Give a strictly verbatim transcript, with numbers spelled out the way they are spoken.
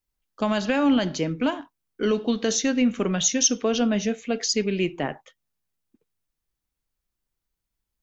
Com es veu en l'exemple, l'ocultació d'informació suposa major flexibilitat.